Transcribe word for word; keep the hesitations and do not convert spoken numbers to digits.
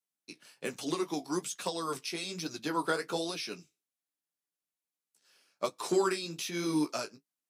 and political groups' color of change in the Democratic coalition. According to uh,